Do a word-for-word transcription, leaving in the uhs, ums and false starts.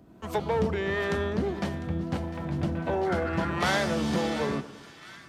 Foreboding. Oh, my mind is over.